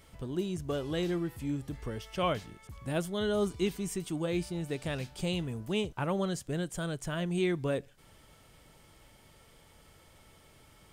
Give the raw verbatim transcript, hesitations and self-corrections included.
police, but later refused to press charges. That's one of those iffy situations that kind of came and went. I don't want to spend a ton of time here, but